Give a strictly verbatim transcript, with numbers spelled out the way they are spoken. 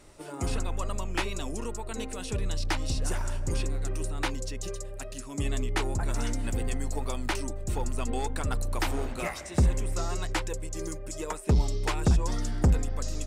Mushanga mbona mamlena uropoka nikiwa shori na shikisha. Mushenga katusa na nichekiki ati homie na nitoka. Na venye miukonga mtru form za mboka na kukafunga. Shisha tu sana itabidi mimpigia wase wa mpasho. Utanipati